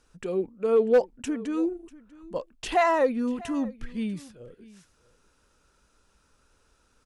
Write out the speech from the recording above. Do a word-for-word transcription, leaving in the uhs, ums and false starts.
don't know what to do but tear you to pieces.